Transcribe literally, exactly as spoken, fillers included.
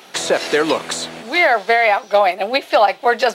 Accept their looks. We are very outgoing, and we feel like we're just